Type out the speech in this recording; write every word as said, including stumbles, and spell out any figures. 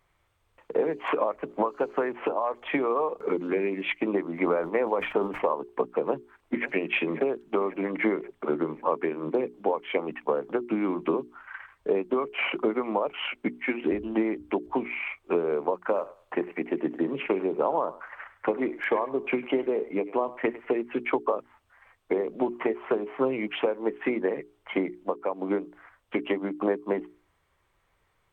Evet, artık vaka sayısı artıyor. Ölülere ilişkin de bilgi vermeye başladı Sağlık Bakanı. Üç gün içinde dördüncü ölüm haberini de bu akşam itibariyle duyurdu. Dört ölüm var. üç yüz elli dokuz vaka tespit edildiğini söyledi ama tabii şu anda Türkiye'de yapılan test sayısı çok az. Ve bu test sayısının yükselmesiyle, ki bakan bugün Türkiye Büyük Millet Meclisi